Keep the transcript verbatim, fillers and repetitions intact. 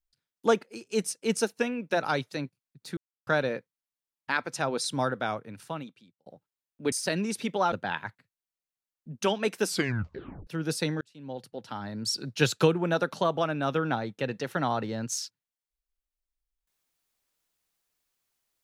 like it's it's a thing that I think, to credit, Apatow was smart about in Funny People, would send these people out the back. Don't make the same through the same routine multiple times. Just go to another club on another night, get a different audience.